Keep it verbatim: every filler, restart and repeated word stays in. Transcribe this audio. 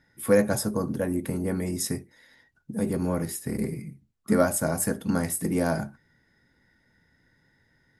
fuera caso contrario, y que ella me dice, oye amor, este, te vas a hacer tu maestría